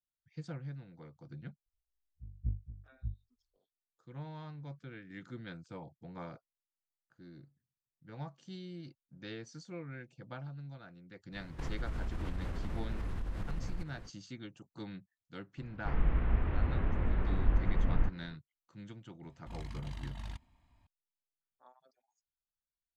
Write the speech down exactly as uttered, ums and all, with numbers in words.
해설해 놓은 거였거든요. 그러한 것들을 읽으면서 뭔가 그 명확히 내 스스로를 개발하는 건 아닌데 그냥 제가 가지고 있는 기본 상식이나 지식을 조금 넓힌다라는 부분도 되게 저한테는 긍정적으로 다가오더라고요.